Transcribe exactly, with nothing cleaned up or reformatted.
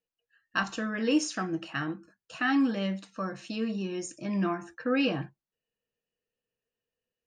After release from the camp, Kang lived for a few years in North Korea.